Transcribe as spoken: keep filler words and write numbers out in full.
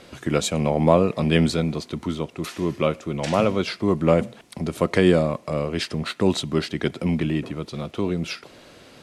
Zirkulation normal an dem Sinn, dass der Bus auch durch Stur bleibt, wo er normalerweise Stur bleibt. Und der Verkehr äh, Richtung Stolzebusch, die geht umgelegt über die Sanatoriumsstraße.